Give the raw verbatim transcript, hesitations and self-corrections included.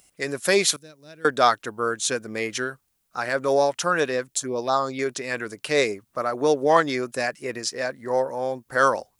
In the face of that letter, Doctor Bird, said the Major, I have no alternative to allowing you to enter the cave, but I will warn you that it is at your own peril.